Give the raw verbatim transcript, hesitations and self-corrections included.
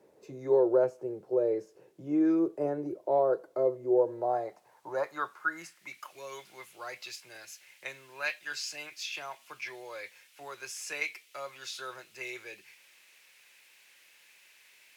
to your resting place, you and the ark of your might. Let your priest be clothed with righteousness, and let your saints shout for joy for the sake of your servant David.